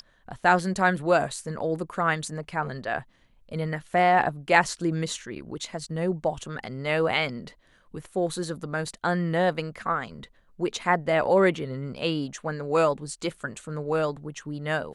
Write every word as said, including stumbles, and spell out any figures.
a thousand times worse than all the crimes in the calendar, in an affair of ghastly mystery which has no bottom and no end, with forces of the most unnerving kind, which had their origin in an age when the world was different from the world which we know.